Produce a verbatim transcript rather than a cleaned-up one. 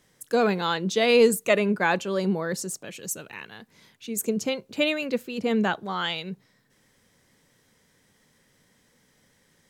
Going on, Jay is getting gradually more suspicious of Anna. She's continu- continuing to feed him that line.